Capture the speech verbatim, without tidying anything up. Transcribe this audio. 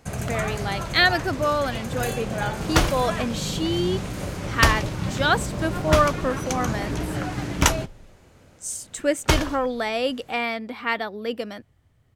very like amicable and enjoy being around people, and she had just before a performance twisted her leg and had a ligament